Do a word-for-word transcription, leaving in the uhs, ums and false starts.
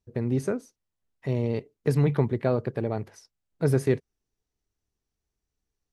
independizas, eh, es muy complicado que te levantes. Es decir,